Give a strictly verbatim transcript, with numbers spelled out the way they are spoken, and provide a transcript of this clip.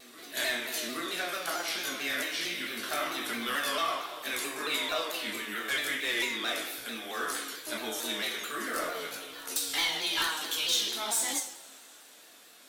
And if you really have the passion and the energy, you can come, you can learn a lot, and it will really help you in your everyday life and work, and hopefully make a career out of it. And the application process?